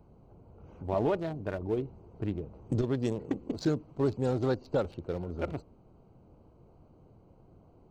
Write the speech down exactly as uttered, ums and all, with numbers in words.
Володя, дорогой, привет. Добрый день. Сын просит меня называть старший Карамурза.